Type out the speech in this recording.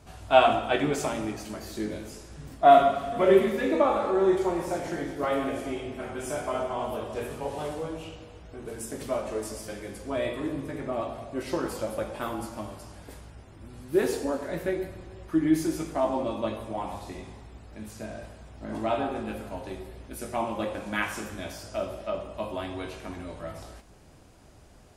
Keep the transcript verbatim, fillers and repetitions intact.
Um, I do assign these to my students. Um, but if you think about the early twentieth century writing as being kind of beset by a problem like difficult language, just think about Joyce's Finnegans Wake, or even think about you know, shorter stuff like Pound's poems. This work, I think, produces a problem of like quantity instead, right? Rather than difficulty. It's a problem of like the massiveness of, of, of language coming over us.